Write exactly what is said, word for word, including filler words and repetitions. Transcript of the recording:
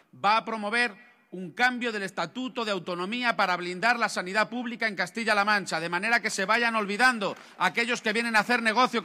Va a promover un cambio del Estatuto de Autonomía para blindar la sanidad pública en Castilla-La Mancha, de manera que se vayan olvidando aquellos que vienen a hacer negocio